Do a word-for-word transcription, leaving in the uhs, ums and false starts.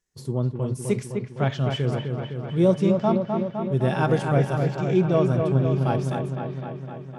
to one point six fractional shares of Realty Income with an average price of fifty-eight dollars and twenty-five cents.